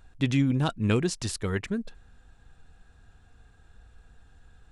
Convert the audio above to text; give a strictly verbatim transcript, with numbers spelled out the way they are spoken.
Did you not notice discouragement?